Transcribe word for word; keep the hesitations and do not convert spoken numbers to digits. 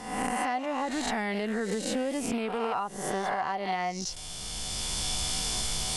Sandra had returned, and her gratuitous neighborly offices were at an end.